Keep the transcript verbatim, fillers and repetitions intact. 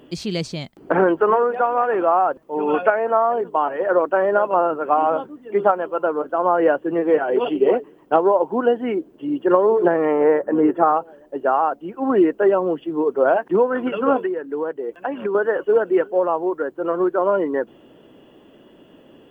ရှိလက်ရှင်ကျွန်တော်တို့ကျောင်းသားတွေကဟိုတိုင်းသားတွေပါတယ်အဲ့တော့တိုင်းသားဘာသာစကားကိစ္စနဲ့ပတ်သက်ပြီးတော့ကျောင်းသားတွေကဆွေးနွေးခဲ့ရရှိတယ်နောက်ပြီးတော့အခုလက်ရှိဒီကျွန်တော်တို့နိုင်ငံရဲ့အနေအထားအရာဒီဥပဒေတက်ရောက်မှုရှိဖို့အတွက်ဒီမိုကရေစီအစိုးရတည်းရဲ့လိုအပ်တယ်အဲ့လိုအပ်တဲ့အစိုးရတည်းရဲ့ပေါ်လာဖို့အတွက်ကျွန်တော်တို့ကျောင်းသားတွေနဲ့